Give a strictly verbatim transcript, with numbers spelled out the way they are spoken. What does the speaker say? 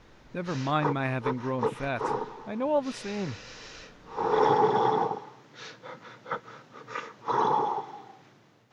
Never mind my having grown fat. I know all the same.